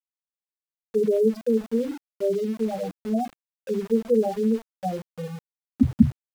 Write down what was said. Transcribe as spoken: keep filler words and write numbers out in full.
Zure ahizpeekin, koherentzia batzea, ez duzu lagunduko gauzen.